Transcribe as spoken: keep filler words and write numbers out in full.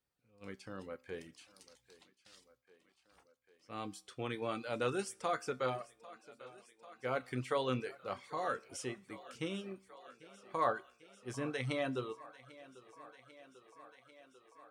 Let me turn my page. Psalms twenty-one. Uh, now this talks about God controlling the, the heart. See, the king's heart is in the hand of